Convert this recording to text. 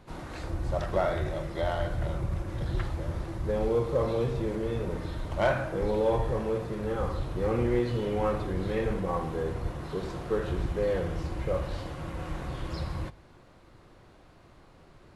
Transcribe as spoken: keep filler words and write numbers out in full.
supply of gas and then we'll come with you immediately. Huh? They will all come with you now. The only reason we wanted to remain in Bombay was to purchase vans, trucks.